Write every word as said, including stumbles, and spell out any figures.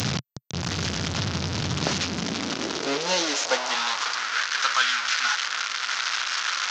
У меня есть поддельный тополиный, на.